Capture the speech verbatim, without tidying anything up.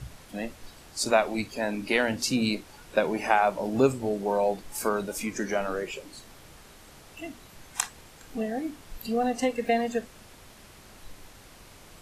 right? So that we can guarantee that we have a livable world for the future generations. Okay. Larry, do you want to take advantage of